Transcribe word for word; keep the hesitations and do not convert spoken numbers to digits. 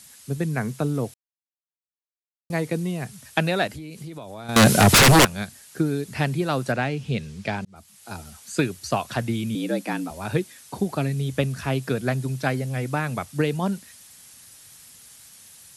มันเป็นหนังตลกไงกันเนี่ยอันนี้แหละที่ที่บอกว่าภาคหลังอ่ะคือแทนที่เราจะได้เห็นการแบบสืบเสาะคดีนี้โดยการแบบว่าเฮ้ยคู่กรณีเป็นใครเกิดแรงจูงใจยังไงบ้างแบบเรมอน